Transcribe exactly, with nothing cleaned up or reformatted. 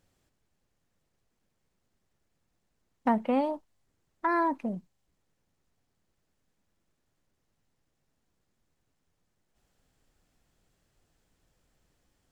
¿A qué? Ah, ok.